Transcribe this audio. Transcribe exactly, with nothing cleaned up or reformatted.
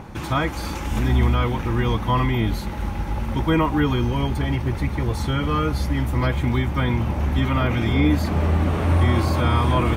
it takes, and then you'll know what the real economy is. Look, we're not really loyal to any particular servos. The information we've been given over the years is uh, a lot of it